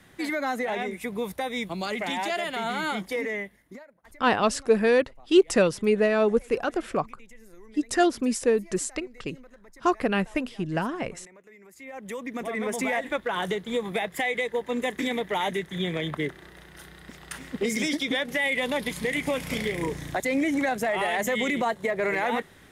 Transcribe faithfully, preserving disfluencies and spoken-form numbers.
I ask the herd. He tells me they are with the other flock. He tells me so distinctly. How can I think he lies? English की website है ना, dictionary खोलती है वो। अच्छा English की website है, ऐसे बुरी बात क्या करो यार।